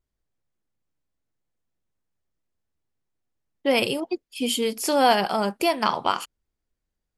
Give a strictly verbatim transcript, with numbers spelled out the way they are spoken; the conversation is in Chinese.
对，因为其实做呃电脑吧。